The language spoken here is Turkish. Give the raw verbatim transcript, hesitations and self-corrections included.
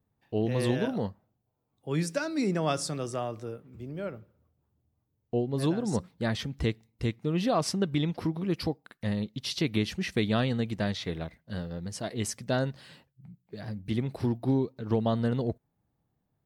Olmaz ee, olur mu? O yüzden mi inovasyon azaldı? Bilmiyorum. Olmaz ne olur dersin? mu? Yani şimdi tek, teknoloji aslında bilim kurguyla çok e, iç içe geçmiş ve yan yana giden şeyler. E, mesela eskiden yani bilim kurgu romanlarını ok-